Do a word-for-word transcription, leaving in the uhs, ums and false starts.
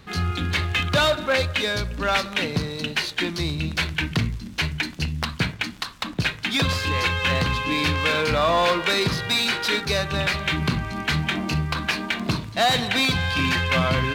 Don't break your promise to me. You said that we will always be together, and we'd keep our